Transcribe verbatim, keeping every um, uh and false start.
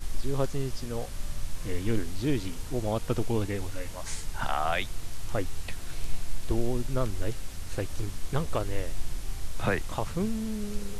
じゅうはちにちの、えー、夜じゅうじを回ったところでございます。はーい。はい。どうなんだい最近。なんかね、はい、花粉